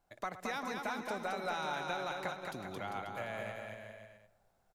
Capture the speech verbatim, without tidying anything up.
Partiamo intanto dalla, dalla cattura. Eh,